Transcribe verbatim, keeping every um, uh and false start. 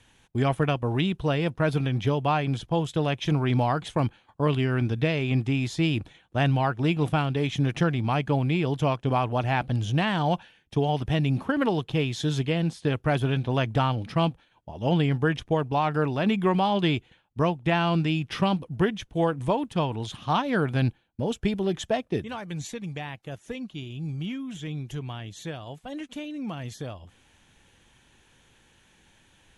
We offered up a replay of President Joe Biden's post-election remarks from earlier in the day in D C Landmark Legal Foundation attorney Mike O'Neill talked about what happens now to all the pending criminal cases against uh, President-elect Donald Trump, while Only in Bridgeport blogger Lenny Grimaldi broke down the Trump-Bridgeport vote totals higher than most people expected. You know, I've been sitting back uh, thinking, musing to myself, entertaining myself.